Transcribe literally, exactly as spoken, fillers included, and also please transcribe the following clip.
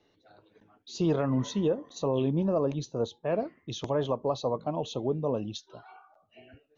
Si hi renuncia, se l'elimina de la llista d'espera i s'ofereix la plaça vacant al següent de la llista.